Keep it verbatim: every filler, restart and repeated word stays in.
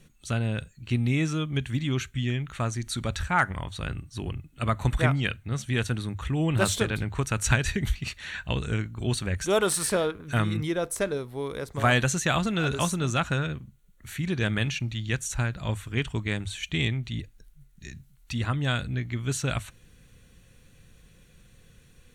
seine Genese mit Videospielen quasi zu übertragen auf seinen Sohn, aber komprimiert. Ja. Ne? Das ist wie, als wenn du so einen Klon das hast, stimmt. der dann in kurzer Zeit irgendwie äh, groß wächst. Ja, das ist ja wie ähm, in jeder Zelle, wo erstmal. Weil das ist ja auch so eine, auch so eine Sache, viele der Menschen, die jetzt halt auf Retro-Games stehen, die, die haben ja eine gewisse Erfahrung